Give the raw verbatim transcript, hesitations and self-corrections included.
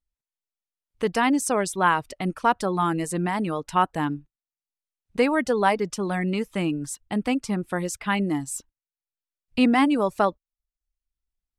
The dinosaurs laughed and clapped along as Emmanuel taught them. They were delighted to learn new things and thanked him for his kindness. Emmanuel felt